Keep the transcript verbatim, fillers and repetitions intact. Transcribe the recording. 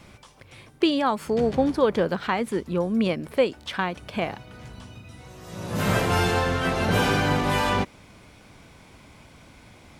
必要服务工作者的孩子有免费 Child Care。